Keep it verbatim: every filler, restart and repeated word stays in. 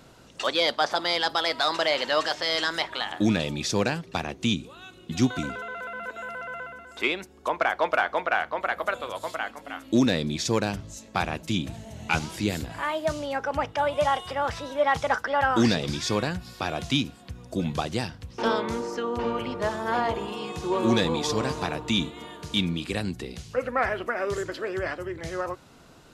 Oye, pásame la paleta, hombre, que tengo que hacer la mezcla. Una emisora para ti, Yupi. Sí, compra, compra, compra, compra, compra todo, compra, compra. Una emisora para ti, anciana. Ay, Dios mío, cómo estoy de la artrosis y de la aterosclerosis. Una emisora para ti, Cumbayá. Una emisora para ti, inmigrante.